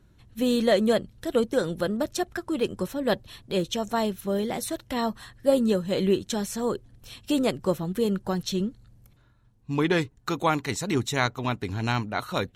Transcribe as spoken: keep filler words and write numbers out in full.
Vì lợi nhuận, các đối tượng vẫn bất chấp các quy định của pháp luật để cho vay với lãi suất cao, gây nhiều hệ lụy cho xã hội. Ghi nhận của phóng viên Quang Chính. Mới đây, Cơ quan Cảnh sát điều tra Công an tỉnh Hà Nam đã khởi